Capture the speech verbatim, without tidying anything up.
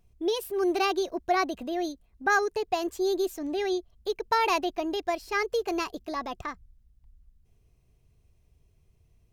में समुंदरै गी उप्परा दिखदे होई, ब्हाऊ ते पैंछियें गी सुनदे होई इक प्हाड़ै दे कंढे पर शांति कन्नै इक्कला बैठा।